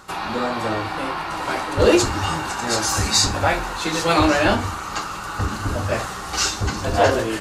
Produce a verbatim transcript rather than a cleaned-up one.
Done, done. Okay. Really? Yes. She just went on right now? Okay. That's all I need.